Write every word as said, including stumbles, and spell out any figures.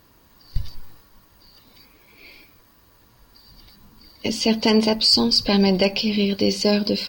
Certaines absences permettent d'acquérir des heures de formation.